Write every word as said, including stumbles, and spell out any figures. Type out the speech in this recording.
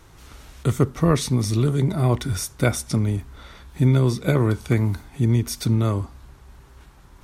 If a person is living out his destiny, he knows everything he needs to know.